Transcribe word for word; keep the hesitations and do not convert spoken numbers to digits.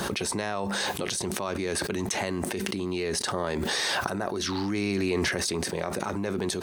not just now, not just in five years, but in ten, fifteen years' time. And that was really interesting to me. I've, I've never been to a